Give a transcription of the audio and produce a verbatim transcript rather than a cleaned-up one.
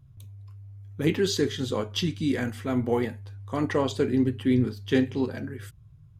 Later sections are cheeky and flamboyant, contrasted in between with gentle and refined.